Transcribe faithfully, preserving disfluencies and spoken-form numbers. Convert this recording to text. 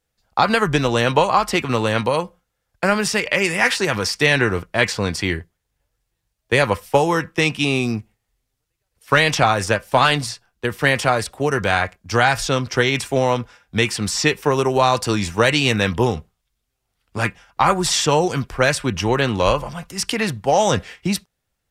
I've never been to Lambeau. I'll take them to Lambeau. And I'm going to say, hey, they actually have a standard of excellence here. They have a forward-thinking franchise that finds their franchise quarterback, drafts him, trades for him, makes him sit for a little while till he's ready, and then boom. Like, I was so impressed with Jordan Love. I'm like, this kid is balling. He's